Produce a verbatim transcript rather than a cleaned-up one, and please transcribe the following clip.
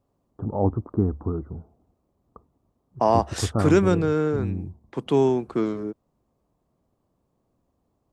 좀 어둡게 보여줘. 그 아, 북한 사람들은. 그러면은 음, 보통 그